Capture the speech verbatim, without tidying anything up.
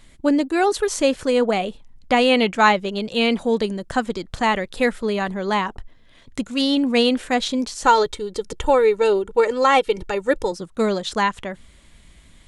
When the girls were safely away, Diana driving and Anne holding the coveted platter carefully on her lap, the green, rain-freshened solitudes of the Tory road were enlivened by ripples of girlish laughter.